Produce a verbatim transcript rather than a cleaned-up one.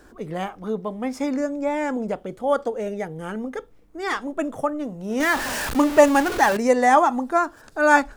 อีกแล้วคือมันไม่ใช่เรื่องแย่มึงอย่าไปโทษตัวเองอย่างนั้นมึงก็เนี่ยมึงเป็นคนอย่างเงี้ยมึงเป็นมาตั้งแต่เรียนแล้วอ่ะมึงก็อะไร